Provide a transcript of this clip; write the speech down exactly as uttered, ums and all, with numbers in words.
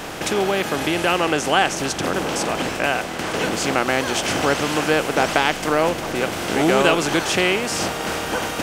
Two away from being down on his last, his tournament stock at that. You see my man just trip him a bit with that back throw. Yep. Ooh, that was a good chase.